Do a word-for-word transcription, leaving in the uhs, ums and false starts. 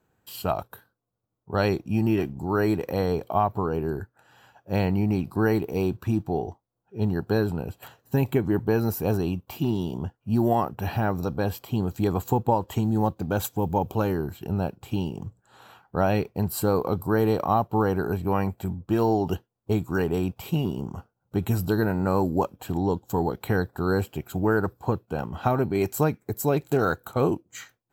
suck, right? You need a grade A operator, and you need grade A people in your business. Think of your business as a team. You want to have the best team. If you have a football team, you want the best football players in that team, right? And so a grade A operator is going to build a grade A team because they're going to know what to look for, what characteristics, where to put them, how to be. It's like, it's like they're a coach.